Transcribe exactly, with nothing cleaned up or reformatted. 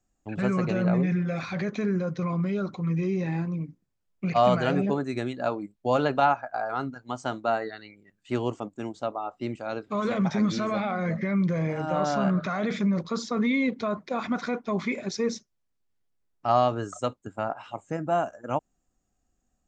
هو مسلسل حلو، ده جميل قوي. من الحاجات الدرامية الكوميدية يعني، اه درامي الاجتماعية. كوميدي جميل قوي. واقول لك بقى ح- عندك مثلا بقى يعني في غرفه مئتين وسبعة، في مش عارف اه لا، سفاح الجيزه. مئتين وسبعة جامدة، ده أصلا اه, أنت عارف إن القصة دي بتاعت أحمد خالد توفيق أساسا. آه بالظبط. فحرفيا بقى